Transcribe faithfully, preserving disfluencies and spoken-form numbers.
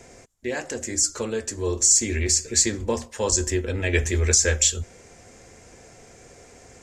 The Atatis collectible series received both positive and negative reception.